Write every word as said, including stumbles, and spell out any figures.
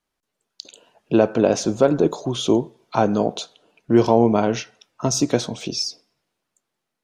La place Waldeck-Rousseau, à Nantes, lui rend hommage, ainsi qu'à son fils.